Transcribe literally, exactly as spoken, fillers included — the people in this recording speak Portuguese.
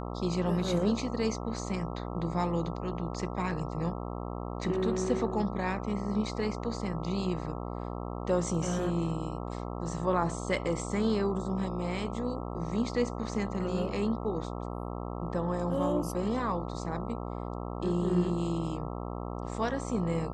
que geralmente uhum. vinte e três por cento do valor do produto você paga, entendeu? Tipo, uhum. tudo que você for comprar tem esses vinte e três por cento de I V A. Então, assim, uhum. se você for lá, é cem euros um remédio, vinte e três por cento ali uhum. é imposto. Então, é um valor Nossa. bem alto, sabe? E uhum. fora assim, né?